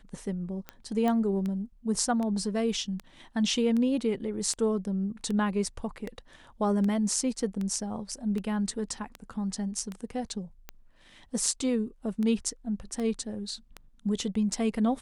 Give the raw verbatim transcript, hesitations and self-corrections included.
the thimble to the younger woman with some observation, and she immediately restored them to Maggie's pocket, while the men seated themselves and began to attack the contents of the kettle. A stew of meat and potatoes, which had been taken off